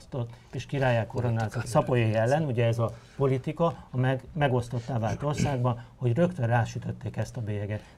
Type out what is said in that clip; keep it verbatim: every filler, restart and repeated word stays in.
és királlyá koronáltak Szapolyai ellen, ugye ez a politika a meg, megosztottá vált országban, hogy rögtön rásütötték ezt a bélyeget.